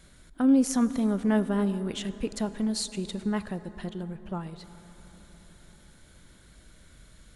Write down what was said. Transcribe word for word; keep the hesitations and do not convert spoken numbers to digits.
Only something of no value which I picked up in a street of Mecca, the peddler replied.